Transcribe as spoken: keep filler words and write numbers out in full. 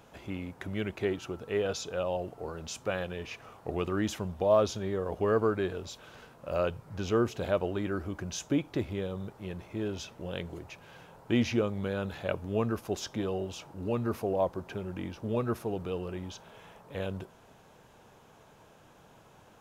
he communicates with A S L or in Spanish, or whether he's from Bosnia or wherever it is, uh, deserves to have a leader who can speak to him in his language. These young men have wonderful skills, wonderful opportunities, wonderful abilities, and